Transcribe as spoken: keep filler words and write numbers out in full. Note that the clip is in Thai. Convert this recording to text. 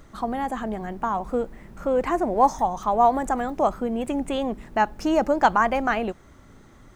เขาไม่น่าจะทำอย่างนั้นเปล่าคือคือถ้าสมมติว่าขอเขาว่ามันจะไม่ต้องตรวจคืนนี้จริงๆแบบพี่อย่าเพิ่งกลับบ้านได้ไหมหรือ